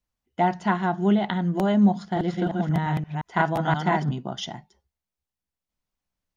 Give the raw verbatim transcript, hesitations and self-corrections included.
در تحول انواع مختلف هنر تواناتر می باشد.